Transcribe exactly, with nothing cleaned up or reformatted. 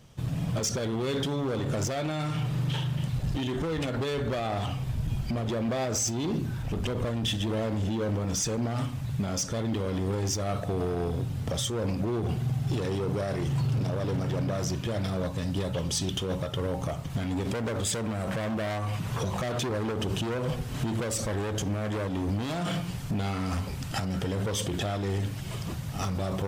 Askari wetu walikazana. Ilikuwa inabeba majambazi kutoka nchi jirani hiyo ambayo nasema, na askari ndio waliweza kupasua mguu ya hiyo gari, na wale majambazi pia nao wakaingia kwa msitu wakatoroka. Na ningependa kusema ya kwamba wakati wa ile tukio, iko askari wetu mmoja aliumia na amepelekwa hospitali ambapo